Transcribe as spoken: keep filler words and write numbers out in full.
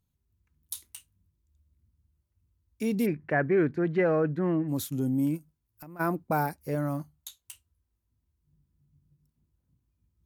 Eid-el-Kabir tó jẹ́ ọdún mùsùlùmí, a máa ń pa ẹran.